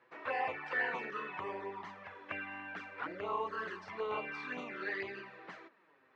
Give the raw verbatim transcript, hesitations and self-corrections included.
Back down the road, I know that it's not too late.